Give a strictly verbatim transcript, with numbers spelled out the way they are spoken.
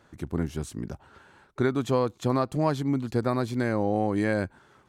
이렇게 보내주셨습니다. 그래도 저 전화 통화하신 분들 대단하시네요. 예.